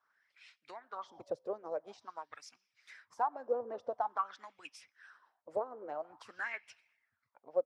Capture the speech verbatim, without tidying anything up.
Дом должен быть устроен аналогичным образом. Самое главное, что там должно быть. Ванная, он начинает вот